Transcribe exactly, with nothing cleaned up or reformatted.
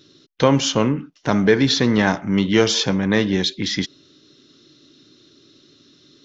Thomson també dissenyà millors xemeneies i sistemes de ventilació.